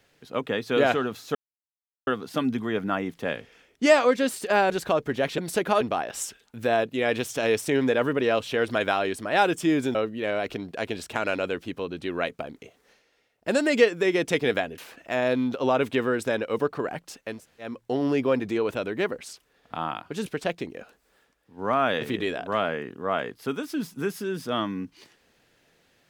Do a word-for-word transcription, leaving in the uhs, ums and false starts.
Okay, so yeah. sort of sort of some degree of naivete. Yeah, or just uh, just call it projection, psychology bias. That you know, I just I assume that everybody else shares my values, and my attitudes, and you know, I can I can just count on other people to do right by me. And then they get they get taken advantage, and a lot of givers then overcorrect, and I'm only going to deal with other givers, ah. which is protecting you. Right. If you do that. Right. Right. So this is this is um.